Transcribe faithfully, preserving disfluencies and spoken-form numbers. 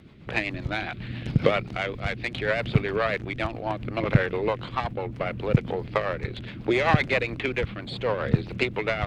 pain in that. But I, I think you're absolutely right. We don't want the military to look hobbled by political authorities. We are getting two different stories. The people down